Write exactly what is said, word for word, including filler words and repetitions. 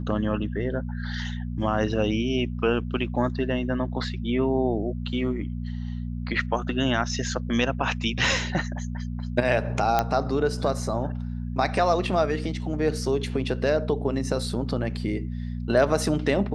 Tony Oliveira, mas aí por, por enquanto ele ainda não conseguiu o que o, que o Sport ganhasse a sua primeira partida. É, tá, tá dura a situação. Mas aquela última vez que a gente conversou, tipo, a gente até tocou nesse assunto, né, que leva-se um tempo